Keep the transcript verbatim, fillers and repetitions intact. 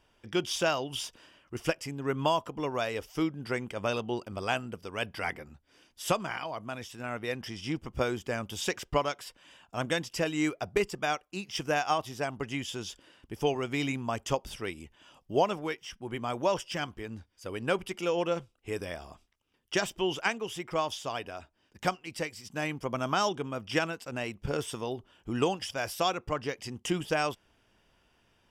Good shelves reflecting the remarkable array of food and drink available in the land of the Red Dragon. Somehow I've managed to narrow the entries you proposed down to six products, and I'm going to tell you a bit about each of their artisan producers before revealing my top three, one of which will be my Welsh champion, so in no particular order, here they are. Jaspel's Anglesey Craft Cider. The company takes its name from an amalgam of Janet and Aid Percival, who launched their cider project in two thousand.